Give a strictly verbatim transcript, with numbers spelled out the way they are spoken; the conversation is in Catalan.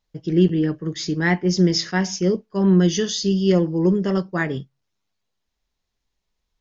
L'equilibri aproximat és més fàcil com major sigui el volum de l'aquari.